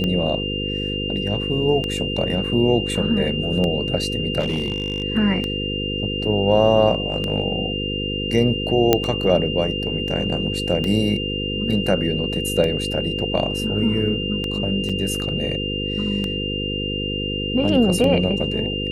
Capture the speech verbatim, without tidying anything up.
にはあれヤフーオークションかヤフーオークションで物を出してみたり、はい、あとはあの原稿を書くアルバイトみたいなのしたり、インタビューの手伝いをしたりとか、そういう感じですかね。メインで、何かその中で、えっと